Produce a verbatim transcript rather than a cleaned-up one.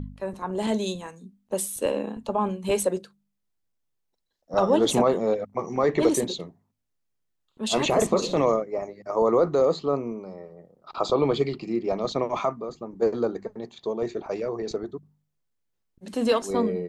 كانت عاملاها ليه يعني، بس آه، طبعا هي سابته. او اه هو اللي اللي اسمه ماي... سابها. آه، ما- مايكي هي اللي سابته. باتنسون. مش انا مش عارفه عارف اسمه اصلا، ايه. هو يعني هو الواد ده اصلا آه، حصل له مشاكل كتير، يعني اصلا هو حب اصلا بيلا اللي كانت في تولايت في الحقيقه وهي سابته. بتدي اصلا